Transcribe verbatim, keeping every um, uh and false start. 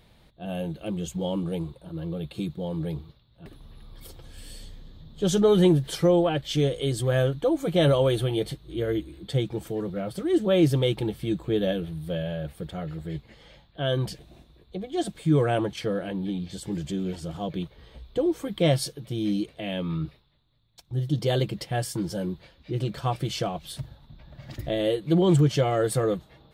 and I'm just wandering, and I'm going to keep wandering. Just another thing to throw at you as well, don't forget always when you're, t you're taking photographs, there is ways of making a few quid out of uh, photography. And if you're just a pure amateur and you just want to do it as a hobby, don't forget the, um, the little delicatessens and little coffee shops. Uh, the ones which are sort of